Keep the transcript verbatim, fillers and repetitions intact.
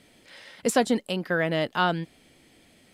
is such an anchor in it. Um,